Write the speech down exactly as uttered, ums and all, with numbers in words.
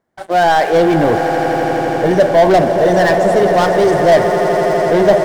uh, A V node. There is a problem. There is an accessory pathway is there. There is a